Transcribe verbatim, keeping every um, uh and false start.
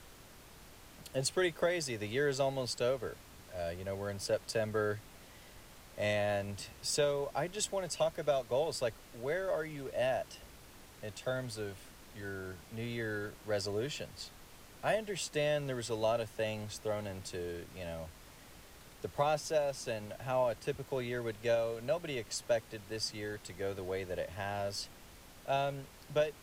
it's pretty crazy. The year is almost over. Uh, you know, we're in September. And so I just want to talk about goals. Like, where are you at in terms of your New Year resolutions? I understand there was a lot of things thrown into, you know, the process and how a typical year would go. Nobody expected this year to go the way that it has. Um, but